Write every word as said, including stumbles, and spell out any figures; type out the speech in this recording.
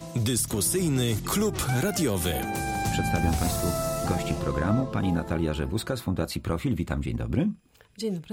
Dyskusyjny Klub Radiowy. Przedstawiam Państwu gości programu. Pani Natalia Rzewuska z Fundacji Profil. Witam, dzień dobry. Dzień dobry.